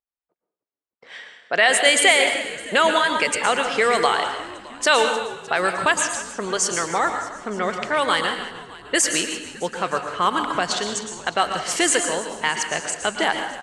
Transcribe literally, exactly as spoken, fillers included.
But as they say, no one gets out of here alive. So, by request from listener Mark from North Carolina, this week we'll cover common questions about the physical aspects of death.